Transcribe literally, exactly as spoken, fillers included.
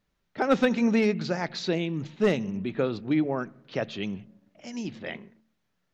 kind of thinking the exact same thing because we weren't catching anything.